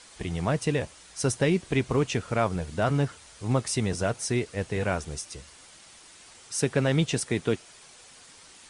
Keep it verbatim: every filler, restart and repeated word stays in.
принимателя состоит при прочих равных данных в максимизации этой разности. С экономической точки